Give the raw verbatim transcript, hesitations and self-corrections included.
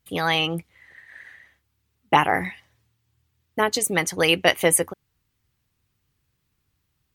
feeling better, not just mentally, but physically.